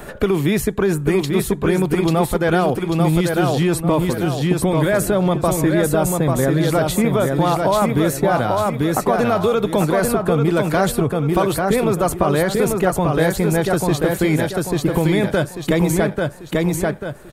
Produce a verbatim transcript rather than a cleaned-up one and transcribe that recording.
pelo vice-presidente do Supremo Tribunal Federal, ministro Dias Toffoli. O Congresso é uma parceria da Assembleia Legislativa com a O A B Ceará. A coordenadora do Congresso, Camila Castro, fala os temas das palestras que acontecem nesta sexta-feira e comenta que a iniciativa